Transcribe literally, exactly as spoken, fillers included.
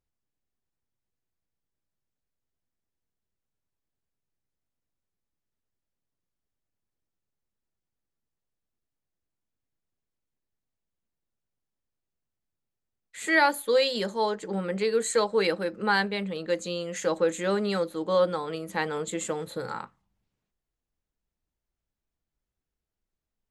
是啊，所以以后这我们这个社会也会慢慢变成一个精英社会，只有你有足够的能力，你才能去生存啊。